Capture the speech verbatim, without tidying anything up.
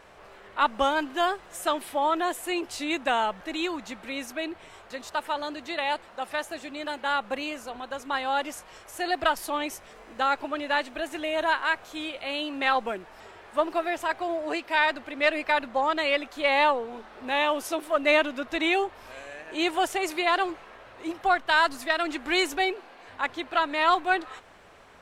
A banda Sanfona Sentida, trio de Brisbane. A gente está falando direto da Festa Junina da Brisa, uma das maiores celebrações da comunidade brasileira aqui em Melbourne. Vamos conversar com o Ricardo, primeiro o Ricardo Bona, ele que é o, né, o sanfoneiro do trio. É. E vocês vieram importados, vieram de Brisbane aqui para Melbourne.